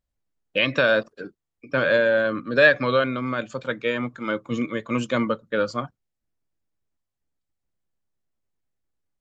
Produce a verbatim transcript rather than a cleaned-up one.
يعني انت انت آه، مضايقك موضوع ان هم الفتره الجايه ممكن ما يكونوش ما يكونوش جنبك وكده، صح؟